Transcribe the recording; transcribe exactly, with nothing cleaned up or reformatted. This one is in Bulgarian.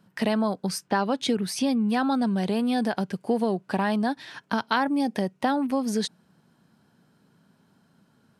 Кремъл остава, че Русия няма намерение да атакува Украйна, а армията е там в защита.